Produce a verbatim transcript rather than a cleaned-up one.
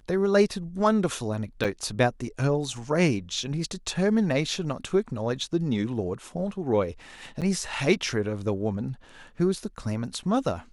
They related wonderful anecdotes about the Earl's rage and his determination not to acknowledge the new Lord Fauntleroy, and his hatred of the woman who was the claimant's mother.